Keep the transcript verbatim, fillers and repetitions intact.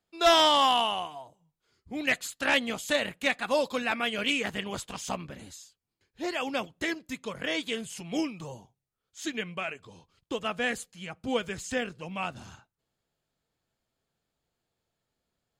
¡No! Un extraño ser que acabó con la mayoría de nuestros hombres. Era un auténtico rey en su mundo. Sin embargo, toda bestia puede ser domada.